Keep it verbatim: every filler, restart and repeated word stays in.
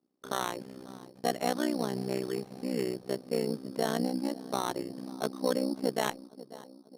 Christ, that everyone may receive the things done in his body according to that